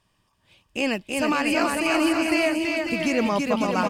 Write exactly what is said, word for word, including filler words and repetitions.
In a, in somebody else saying he was there to get him off the line.